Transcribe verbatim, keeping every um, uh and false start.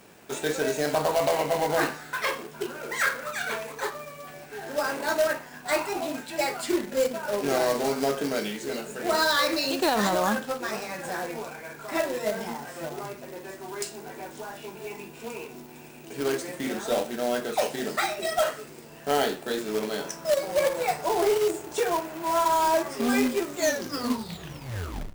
Sticks at his hand. Bum, bum, bum, bum, bum, bum. Well, another one. I think you got too big over. No, no, not too many. He's gonna freeze. Well, I mean, you can have another I don't one. want to put my hands out of it. Cut it in half. He likes to feed himself. He don't like us to feed him. Hi, crazy little man. Oh, he's too much. Where'd you get him?